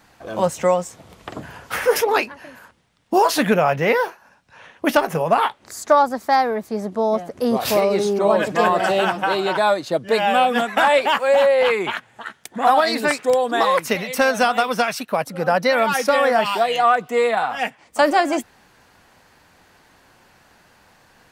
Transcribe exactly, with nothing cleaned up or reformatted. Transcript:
Um, or straws. Like, well, that's a good idea. Wish I thought that. Straws are fairer if you're both yeah. equal. Right, get your straws, Martin. There you go. It's your big yeah. moment, mate. Whee! Martin's a straw man. Martin, it turns out that was actually quite a good idea. I'm great sorry. Idea, I... Great idea. Sometimes it's...